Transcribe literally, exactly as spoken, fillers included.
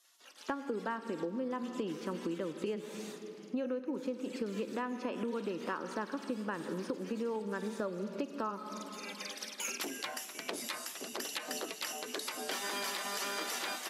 tăng từ ba phẩy bốn mươi lăm tỷ trong quý đầu tiên. Nhiều đối thủ trên thị trường hiện đang chạy đua để tạo ra các phiên bản ứng dụng video ngắn giống TikTok.